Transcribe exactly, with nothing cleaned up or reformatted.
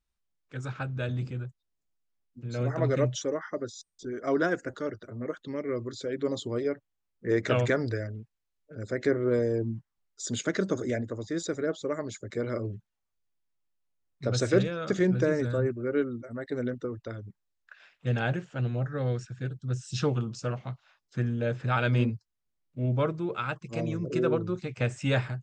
كذا حد قال لي كده، اللي هو انت بصراحة ما ممكن. جربتش صراحة، بس أو لا افتكرت أنا رحت مرة بورسعيد وأنا صغير. آه، كانت اه. جامدة يعني. أنا فاكر. آه، بس مش فاكر تف... يعني تفاصيل السفرية بصراحة مش فاكرها أوي. طب بس سافرت هي فين تاني لذيذة يعني. طيب غير الأماكن اللي أنت قلتها دي؟ يعني عارف انا مرة سافرت بس شغل بصراحة، في ال- في مم. العلمين. وبرضو قعدت كام اه، يوم كده أوه. برضو ك- كسياحة.